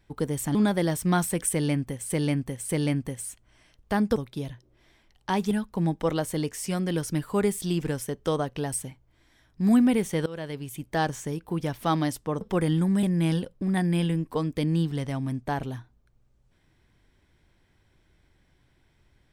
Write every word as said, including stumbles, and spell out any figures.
Duque de San, una de las más excelentes, excelentes, excelentes, tanto por quiera, hay como por la selección de los mejores libros de toda clase, muy merecedora de visitarse y cuya fama es por, por el número en él un anhelo incontenible de aumentarla.